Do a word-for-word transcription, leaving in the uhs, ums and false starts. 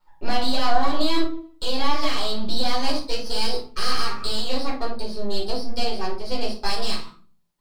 María Onia era la enviada especial a aquellos acontecimientos interesantes en España.